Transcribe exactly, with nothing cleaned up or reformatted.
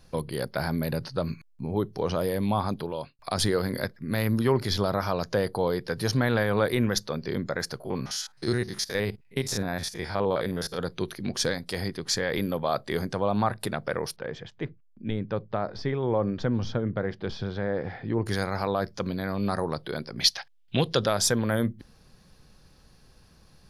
ja tähän meidän tota, huippuosaajien maahantuloasioihin, että me ei julkisella rahalla T K I, että jos meillä ei ole investointiympäristö kunnossa, yritykset ei itsenäisesti halua investoida tutkimukseen, kehitykseen ja innovaatioihin tavallaan markkinaperusteisesti, niin tota, silloin semmoisessa ympäristössä se julkisen rahan laittaminen on narulla työntämistä. Mutta taas semmoinen